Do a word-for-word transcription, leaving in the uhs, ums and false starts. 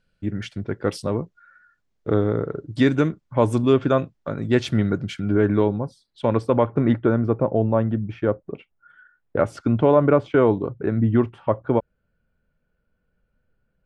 girmiştim tekrar sınava. Ee, girdim hazırlığı falan hani geçmeyeyim dedim şimdi belli olmaz. Sonrasında baktım ilk dönemi zaten online gibi bir şey yaptılar. Ya sıkıntı olan biraz şey oldu. Benim bir yurt hakkı var.